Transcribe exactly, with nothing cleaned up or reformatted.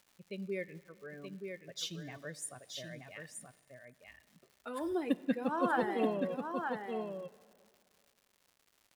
Anything weird in her room. Anything weird in but her she room, never slept but there she again. never slept there again. Oh my god. God.